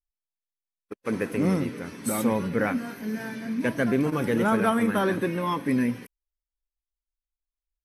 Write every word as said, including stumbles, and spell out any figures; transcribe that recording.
pagdating mo mm, dito. Dami. Sobra. Katabi mo magaling pala kumain. Ang daming talented ng mga Pinoy.